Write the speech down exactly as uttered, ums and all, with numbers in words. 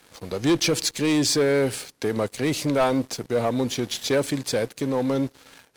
von der Wirtschaftskrise, Thema Griechenland. Wir haben uns jetzt sehr viel Zeit genommen